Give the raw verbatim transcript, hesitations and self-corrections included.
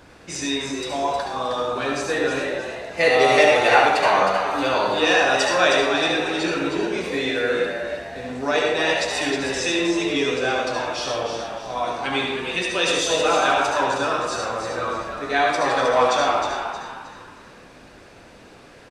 Amazing talk on Wednesday night. Head to head with Avatar film. Yeah, that's right. It was, in, it was in a movie theater, and right next to the same movie theater was Avatar. So, uh, I mean, his place was sold out. Avatar was not. So, you know, I think Avatar's got to watch out.